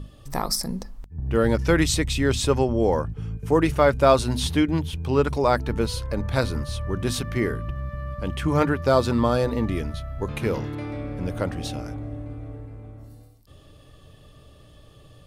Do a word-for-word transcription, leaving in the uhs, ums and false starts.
thousand. During a thirty-six year civil war, forty-five thousand students, political activists, and peasants were disappeared, and two hundred thousand Mayan Indians were killed in the countryside.